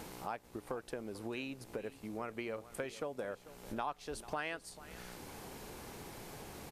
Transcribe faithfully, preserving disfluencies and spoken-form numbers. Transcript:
I refer to them as weeds, but if you want to be official, they're noxious plants.